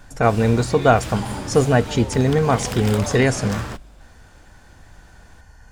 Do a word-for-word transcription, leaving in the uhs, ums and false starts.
островным государством со значительными морскими интересами.